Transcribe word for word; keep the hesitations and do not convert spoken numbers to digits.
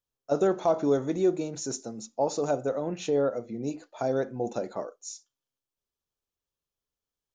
Other popular video game systems also have their own share of unique pirate multicarts.